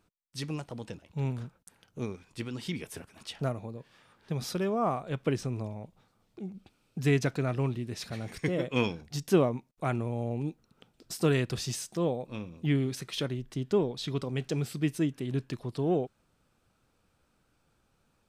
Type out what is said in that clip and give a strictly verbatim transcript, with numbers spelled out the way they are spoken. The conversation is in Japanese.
自分が保てないというか、うんうん、自分の日々が辛くなっちゃう。なるほど。でもそれはやっぱりその脆弱な論理でしかなくて、うん、実はあのストレートシスというセクシュアリティと仕事がめっちゃ結びついているってことを